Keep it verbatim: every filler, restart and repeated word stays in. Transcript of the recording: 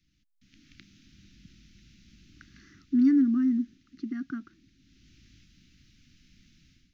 У меня нормально. У тебя как?